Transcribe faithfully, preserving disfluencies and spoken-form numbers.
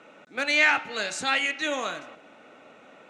Minneapolis, how you doing?